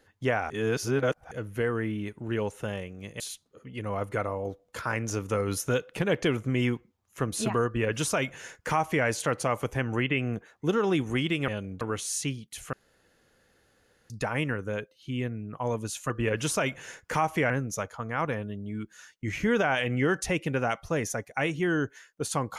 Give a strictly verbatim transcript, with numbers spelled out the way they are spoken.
Yeah, this is a, a very real thing. It's, you know, I've got all kinds of those that connected with me from suburbia. Yeah. Just like Coffee Eyes starts off with him reading, literally reading a receipt from a diner that he and all of his friends, just like Coffee Eyes like hung out in, and you you hear that and you're taken to that place. Like I hear the song